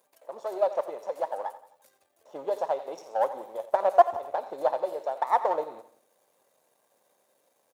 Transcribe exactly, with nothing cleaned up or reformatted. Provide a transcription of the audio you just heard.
咁所以咧就變成七月一號啦。條約就係你情我願嘅，但係不平等條約係乜嘢？就係打到你唔